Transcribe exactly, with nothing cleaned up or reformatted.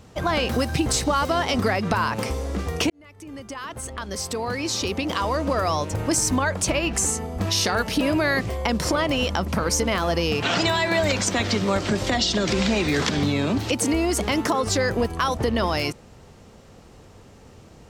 Late with Pete Schwaba and Greg Bach. Connecting the dots on the stories shaping our world with smart takes, sharp humor, and plenty of personality. You know, I really expected more professional behavior from you. It's news and culture without the noise.